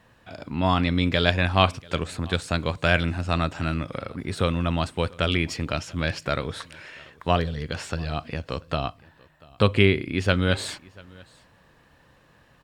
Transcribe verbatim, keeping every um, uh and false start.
maan ja minkä lehden haastattelussa, mutta jossain kohtaa Erlinghän sanoi, että hänen isoin unelma olisi voittaa Leedsin kanssa mestaruus Valioliigassa. Ja, ja tota, toki isä myös